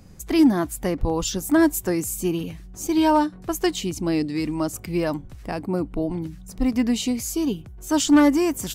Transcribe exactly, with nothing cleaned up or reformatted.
с тринадцатой по шестнадцатую серии сериала «Постучись в мою дверь в Москве». Как мы помним с предыдущих серий, Саша надеется,